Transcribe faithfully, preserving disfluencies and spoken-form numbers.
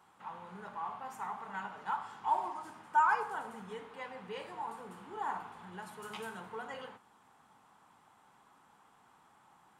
அவங்க வந்து இந்த பாவக்காய் சாப்பிட்றதுனால பார்த்தீங்கன்னா அவங்களுக்கு வந்து தாய்ப்பால் வந்து இயற்கையாகவே வேகமாக வந்து ஊற ஆரம்பிக்கும். நல்லா சுரந்து அந்த குழந்தைகளுக்கு